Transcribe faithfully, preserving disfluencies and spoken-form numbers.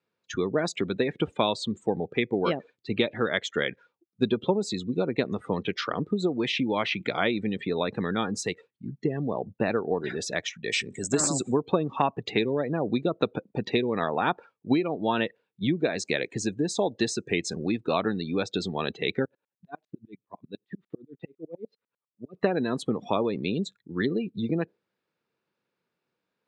to arrest her, but they have to file some formal paperwork yep. to get her extradited. The diplomacy is we got to get on the phone to Trump, who's a wishy-washy guy, even if you like him or not, and say, you damn well better order this extradition because this is we're playing hot potato right now. We got the p- potato in our lap. We don't want it. You guys get it. Because if this all dissipates and we've got her and the U S doesn't want to take her, that's the big problem. The two further takeaways, what that announcement of Huawei means, really, you're going to